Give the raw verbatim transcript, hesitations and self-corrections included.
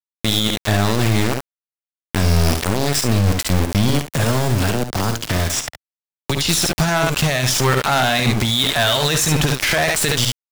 B L here, and you're listening to B L Metal Podcast, which is a podcast where I, B L, listen to the tracks that